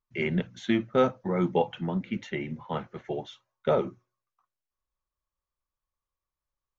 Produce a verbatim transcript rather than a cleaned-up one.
in Super Robot Monkey Team Hyperforce Go.